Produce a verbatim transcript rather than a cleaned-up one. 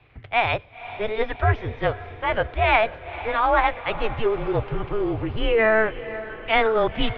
pet than it is a person. So if I have a pet, then all I have, I did deal with a little poo-poo over here, and a little pee-pee